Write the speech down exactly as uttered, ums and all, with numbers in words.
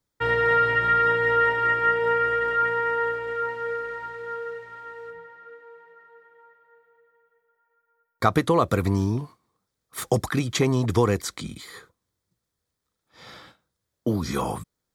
Kapitola první. V obklíčení dvoreckých. Ujo,